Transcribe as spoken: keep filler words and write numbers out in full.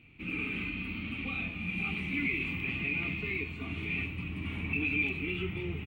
But I'm serious, man, and I'll tell you something, man. It was the most miserable